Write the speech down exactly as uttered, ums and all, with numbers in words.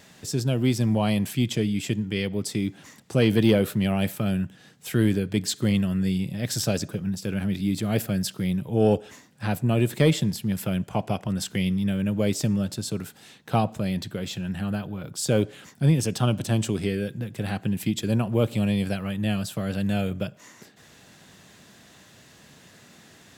There's no reason why in future you shouldn't be able to play video from your iPhone through the big screen on the exercise equipment instead of having to use your iPhone screen, or have notifications from your phone pop up on the screen, you know, in a way similar to sort of CarPlay integration and how that works. So I think there's a ton of potential here that, that could happen in future. They're not working on any of that right now, as far as I know, but